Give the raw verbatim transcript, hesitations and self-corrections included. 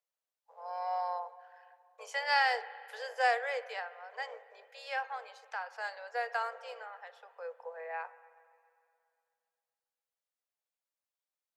哦，你现在不是在瑞典吗？那你你毕业后你是打算留在当地呢，还是回国呀？